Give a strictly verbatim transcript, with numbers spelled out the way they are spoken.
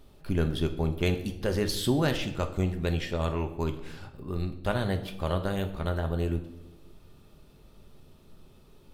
különböző pontjain. Itt azért szó esik a könyvben is arról, hogy um, talán egy Kanada, Kanadában élő